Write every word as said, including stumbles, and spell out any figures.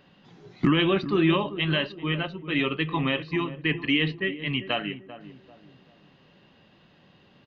Luego estudió en la Escuela Superior de Comercio de Trieste en Italia.